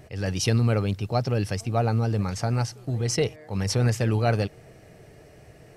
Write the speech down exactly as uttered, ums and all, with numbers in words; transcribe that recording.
Es la edición número veinticuatro del Festival Anual de Manzanas V C. Comenzó en este lugar del